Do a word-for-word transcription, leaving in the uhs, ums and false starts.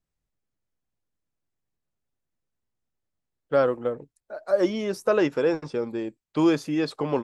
Claro, claro. A- Ahí está la diferencia, donde tú decides cómo